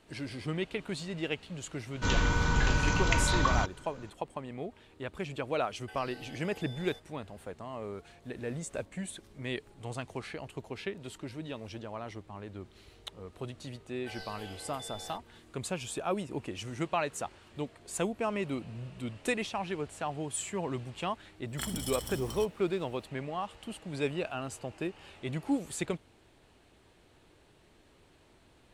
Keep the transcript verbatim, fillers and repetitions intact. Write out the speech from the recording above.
Je, je, je mets quelques idées directives de ce que je veux dire. Je vais commencer voilà, les, trois, les trois premiers mots et après je vais dire voilà, je veux parler, je vais mettre les bullet points en fait, hein, euh, la, la liste à puce, mais dans un crochet, entre crochets de ce que je veux dire. Donc je vais dire voilà, je veux parler de euh, productivité, je vais parler de ça, ça, ça. Comme ça je sais, ah oui, ok, je veux, je veux parler de ça. Donc ça vous permet de, de télécharger votre cerveau sur le bouquin et du coup de, de, après de re-uploader dans votre mémoire tout ce que vous aviez à l'instant T. Et du coup, c'est comme